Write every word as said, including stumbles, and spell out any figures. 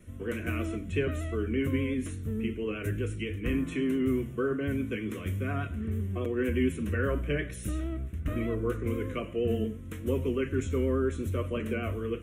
We're going to have some tips for newbies, people that are just getting into bourbon, things like that. Uh, we're going to do some barrel picks, and we're working with a couple local liquor stores and stuff like that. We're looking